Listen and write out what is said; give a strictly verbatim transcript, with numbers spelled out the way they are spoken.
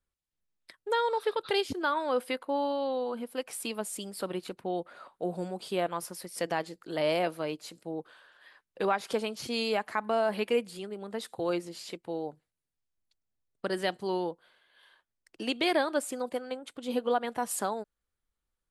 Não, não fico triste, não. Eu fico reflexiva, assim, sobre, tipo, o rumo que a nossa sociedade leva e, tipo, eu acho que a gente acaba regredindo em muitas coisas, tipo, por exemplo, liberando, assim, não tendo nenhum tipo de regulamentação.